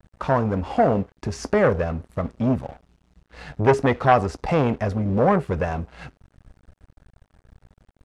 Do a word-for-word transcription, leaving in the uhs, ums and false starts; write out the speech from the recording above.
calling them home to spare them from evil. This may cause us pain as we mourn for them,